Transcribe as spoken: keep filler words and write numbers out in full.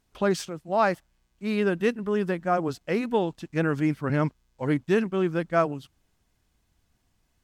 place in his life, he either didn't believe that God was able to intervene for him, or he didn't believe that God was